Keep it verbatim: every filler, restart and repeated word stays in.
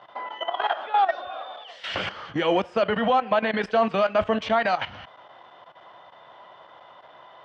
Yo, what's up everyone? My name is Johnson and I'm from China.